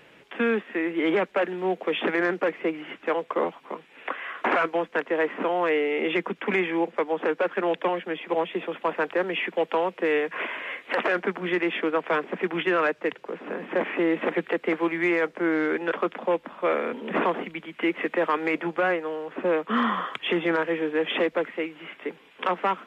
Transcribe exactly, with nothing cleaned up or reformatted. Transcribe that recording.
Il n'y a pas de mots, quoi. Je savais même pas que ça existait encore, quoi. Enfin bon, c'est intéressant et j'écoute tous les jours. Enfin bon, ça fait pas très longtemps que je me suis branchée sur ce France Inter, mais je suis contente et ça fait un peu bouger les choses. Enfin, ça fait bouger dans la tête, quoi. Ça, ça fait, ça fait peut-être évoluer un peu notre propre euh, sensibilité, et cetera. Mais Dubaï, non, ça... Oh, Jésus, Marie, Joseph, je savais pas que ça existait. Au revoir.